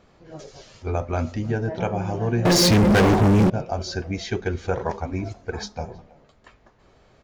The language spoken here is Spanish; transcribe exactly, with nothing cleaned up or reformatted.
La plantilla de trabajadores siempre ha ido unida al servicio que el ferrocarril prestaba.